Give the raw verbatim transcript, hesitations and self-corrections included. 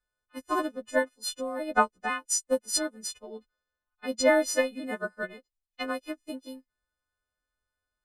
I thought of the dreadful story about the bats that the servants told. I dare say you never heard it, and I kept thinking,